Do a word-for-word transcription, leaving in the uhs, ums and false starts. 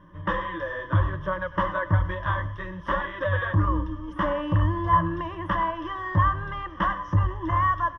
Now you trying to prove that I be acting shady. Say you love me, say you love me, but you never